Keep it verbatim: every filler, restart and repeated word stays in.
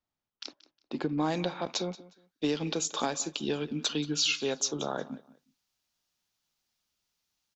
Die Gemeinde hatte während des Dreißigjährigen Krieges schwer zu leiden.